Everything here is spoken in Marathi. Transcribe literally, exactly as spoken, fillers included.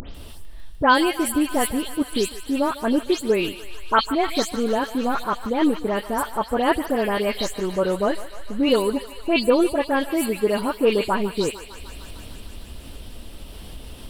कार्यसिद्धीसाठी उचित किंवा अनुचित वेळी आपल्या शत्रूला किंवा आपल्या मित्राचा अपराध करणाऱ्या शत्रूबरोबर विरोध हे दोन प्रकारचे विग्रह केले पाहिजे.